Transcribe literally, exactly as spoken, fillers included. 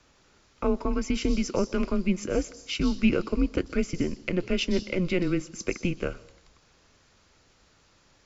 Our conversation this autumn convinced us she will be a committed president and a passionate and generous spectator.